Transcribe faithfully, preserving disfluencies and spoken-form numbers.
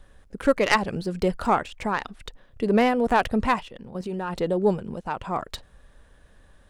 The crooked atoms of Descartes triumphed. To the man without compassion was united a woman without heart.